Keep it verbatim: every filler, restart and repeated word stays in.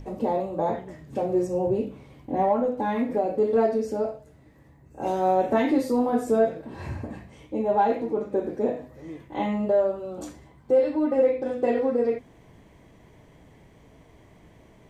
I'm carrying back from this movie, and I want to thank uh, Dilraju sir. Uh, thank you so much, sir, in the vibe கொடுத்ததுக்கு. And um, Telugu director, Telugu director.